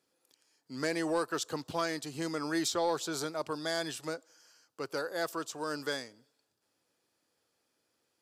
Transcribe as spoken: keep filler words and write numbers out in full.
Many workers complained to human resources and upper management, but their efforts were in vain.